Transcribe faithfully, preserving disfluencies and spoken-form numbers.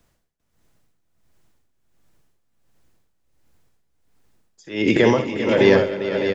Sí, ¿y qué más haría?